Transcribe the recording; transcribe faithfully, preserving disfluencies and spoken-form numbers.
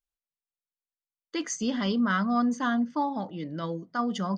的士喺馬鞍山科學園路兜左